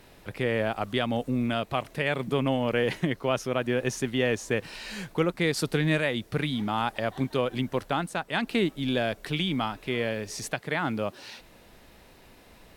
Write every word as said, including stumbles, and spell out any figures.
Perché abbiamo un parterre d'onore qua su Radio S B S. Quello che sottolineerei prima è appunto l'importanza e anche il clima che si sta creando.